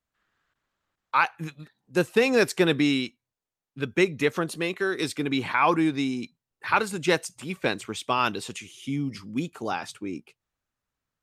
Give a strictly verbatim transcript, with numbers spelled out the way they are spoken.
I the thing that's going to be the big difference maker is going to be how do the how does the Jets defense respond to such a huge week last week?